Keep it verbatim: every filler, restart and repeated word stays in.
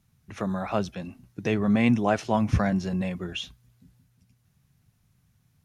from her husband, but they remained lifelong friends and neighbors.